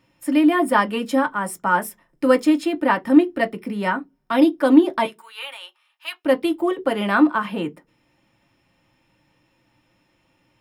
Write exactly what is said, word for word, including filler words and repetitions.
असलेल्या जागेच्या आसपास त्वचेची प्राथमिक प्रतिक्रिया आणि कमी ऐकू येणे हे प्रतिकूल परिणाम आहेत.